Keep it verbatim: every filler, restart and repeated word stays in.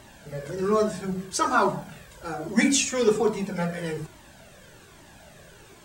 in order to somehow uh, reach through the fourteenth Amendment and